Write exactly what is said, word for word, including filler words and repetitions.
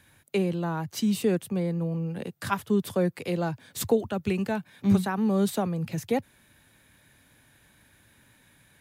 eller t-shirts med nogle kraftudtryk, eller sko, der blinker mm. på samme måde som en kasket.